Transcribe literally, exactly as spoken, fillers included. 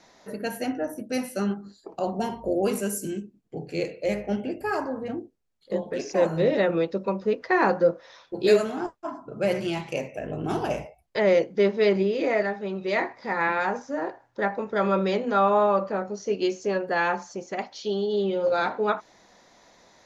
Fica sempre assim, pensando alguma coisa assim, porque é complicado, viu? Eu percebi, Complicado. é muito complicado. Porque E ela o não é uma velhinha quieta, ela não é. É, deveria era vender a casa para comprar uma menor, que ela conseguisse andar assim certinho, lá com a